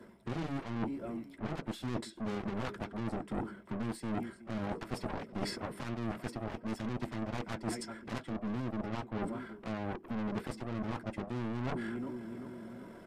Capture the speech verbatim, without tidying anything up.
really um, we um, really appreciate the, the work that goes into producing uh, a festival like this, uh, funding a festival like this, identifying the right artists that actually believe in the work of uh, you know, the festival and the work that you're doing, you know.